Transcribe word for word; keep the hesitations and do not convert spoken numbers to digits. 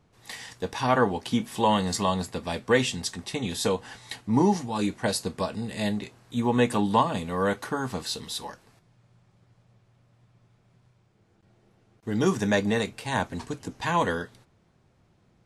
The powder will keep flowing as long as the vibrations continue. So move while you press the button and you will make a line or a curve of some sort. Remove the magnetic cap and put the powder